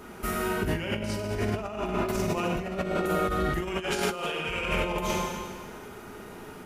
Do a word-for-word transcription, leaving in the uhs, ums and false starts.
Piensa que tal vez mañana yo ya estaré en el bosque.